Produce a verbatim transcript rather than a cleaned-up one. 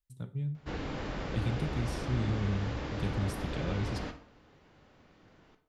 también. Hay gente que es eh, diagnosticada a veces